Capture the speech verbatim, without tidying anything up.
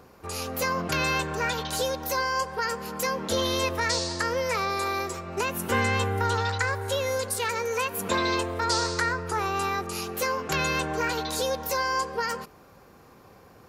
Don't act like you don't want, don't give up on love. Let's fight for our future, let's fight for our world. Don't act like you don't want.